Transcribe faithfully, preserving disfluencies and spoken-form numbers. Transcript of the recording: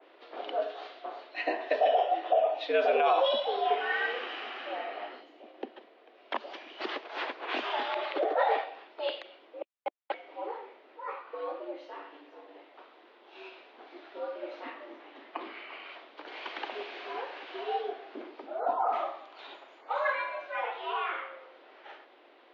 She doesn't know.